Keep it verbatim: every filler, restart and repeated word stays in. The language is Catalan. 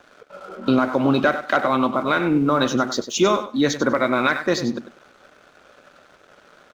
La comunitat catalanoparlant no n'és una excepció i es prepararan actes entre